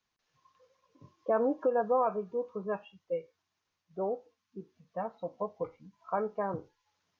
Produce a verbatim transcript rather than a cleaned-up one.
Carmi collabore avec d'autres architectes, dont et plus tard son propre fils, Ram Carmi.